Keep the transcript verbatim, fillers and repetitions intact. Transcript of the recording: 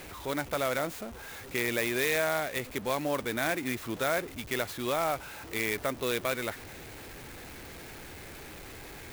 Jona esta labranza, que la idea es que podamos ordenar y disfrutar y que la ciudad, eh, tanto de Padre Las